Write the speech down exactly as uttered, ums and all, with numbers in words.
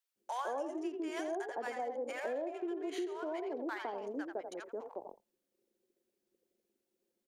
All these details, otherwise an error will be shown when you finally submit your form.